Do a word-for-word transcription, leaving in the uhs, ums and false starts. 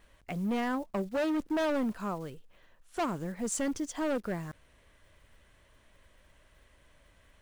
And now away with melancholy! Father has sent a telegram.